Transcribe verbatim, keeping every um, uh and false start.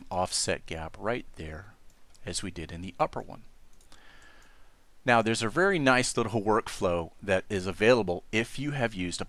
offset gap right there as we did in the upper one. Now there's a very nice little workflow that is available if you have used a